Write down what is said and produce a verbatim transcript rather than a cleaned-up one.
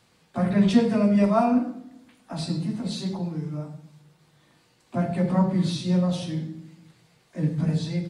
perché il ciel della mia val ha sentito se commueva, perché proprio il cielo su è il presepe